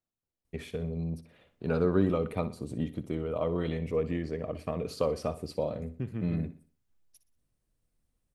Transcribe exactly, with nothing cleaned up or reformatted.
and you know the reload cancels that you could do with it, I really enjoyed using. I just found it so satisfying. Mm.